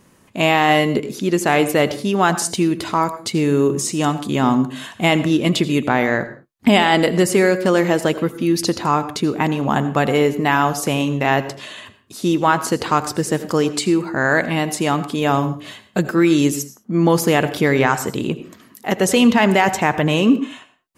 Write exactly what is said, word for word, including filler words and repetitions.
And he decides that he wants to talk to Seong-kyung and be interviewed by her. And the serial killer has like refused to talk to anyone, but is now saying that he wants to talk specifically to her, and Seong-kyung agrees, mostly out of curiosity. At the same time that's happening,